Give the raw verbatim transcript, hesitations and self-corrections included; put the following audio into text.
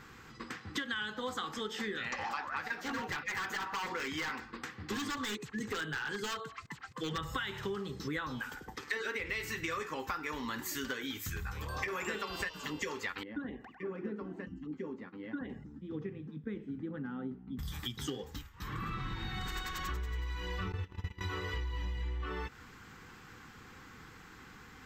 就拿了多少做去了，好好像听众讲被他家包了一样，不是说没资格拿，是说我们拜托你不要拿，就有点类似留一口饭给我们吃的意思啦，给我一个终身成就奖也好，对，给我一个终身成就奖也好，对，你我觉得你一辈子一定会拿到一一一座。